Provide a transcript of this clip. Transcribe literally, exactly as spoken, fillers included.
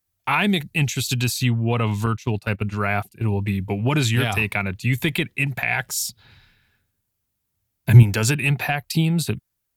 I'm interested to see what a virtual type of draft it will be. But what is your yeah. take on it? Do you think it impacts? I mean, does it impact teams?